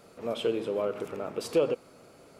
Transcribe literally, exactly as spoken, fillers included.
I'm not sure these are waterproof or not, but still.